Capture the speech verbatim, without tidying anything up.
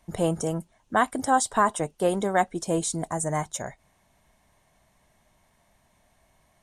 In painting, Mackintosh Patrick gained a reputation as an etcher.